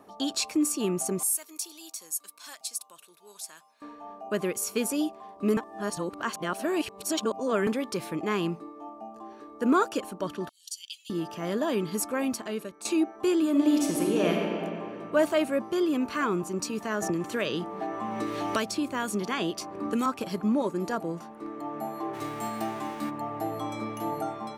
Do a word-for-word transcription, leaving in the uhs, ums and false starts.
Each consumes some seventy litres of purchased bottled water, whether it's fizzy, mineral, or under a different name. The market for bottled water in the U K alone has grown to over two billion litres a year, worth over a billion pounds in two thousand three. By two thousand eight, the market had more than doubled.